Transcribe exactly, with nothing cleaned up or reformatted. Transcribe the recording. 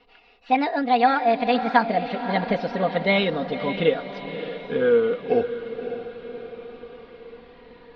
Sen undrar jag, för det är intressant det där, det där med testosteron, för det är ju någonting konkret. Uh, och